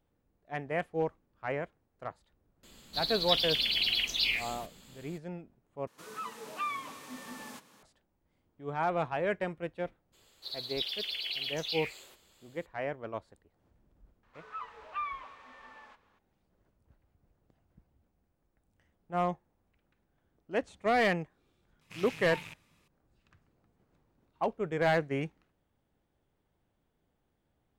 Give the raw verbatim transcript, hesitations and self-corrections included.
and therefore higher thrust. That is what is uh, the reason for you have a higher temperature at the exit and therefore you get higher velocity. Okay. Now, let us try and look at how to derive the